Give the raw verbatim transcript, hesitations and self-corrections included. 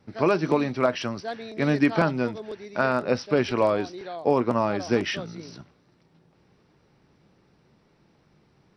political interactions in independent and specialized organizations.